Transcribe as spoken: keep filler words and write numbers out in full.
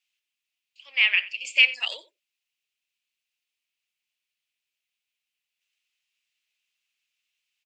Hôm nào rảnh chị đi xem thử.